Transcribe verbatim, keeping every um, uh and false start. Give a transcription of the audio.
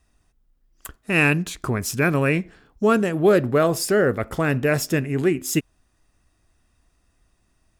And, coincidentally, one that would well serve a clandestine elite seeking